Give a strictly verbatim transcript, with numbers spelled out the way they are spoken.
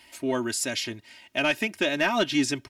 for recession. And I think the analogy is important